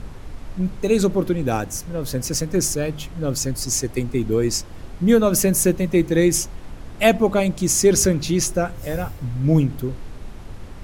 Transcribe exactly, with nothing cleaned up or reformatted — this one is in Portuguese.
em três oportunidades, mil novecentos e sessenta e sete, mil novecentos e setenta e dois, mil novecentos e setenta e três, época em que ser santista era muito